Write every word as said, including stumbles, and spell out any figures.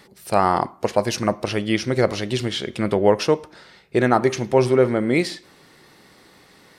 θα προσπαθήσουμε να προσεγγίσουμε και θα προσεγγίσουμε σε εκείνο το workshop, είναι να δείξουμε πώς δουλεύουμε εμείς